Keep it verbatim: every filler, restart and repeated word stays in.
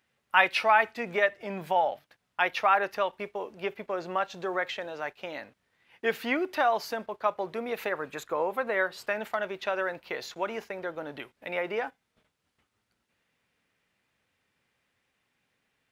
I try to get involved. I try to tell people, give people as much direction as I can. If you tell a simple couple, do me a favor, just go over there, stand in front of each other and kiss, what do you think they're going to do? Any idea?